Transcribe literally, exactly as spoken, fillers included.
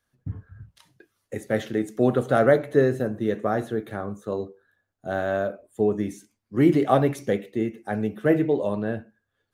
especially its board of directors and the advisory council uh, for this really unexpected and incredible honor